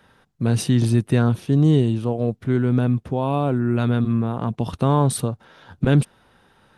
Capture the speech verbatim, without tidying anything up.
Ben, s'ils étaient infinis, ils auront plus le même poids, la même importance, même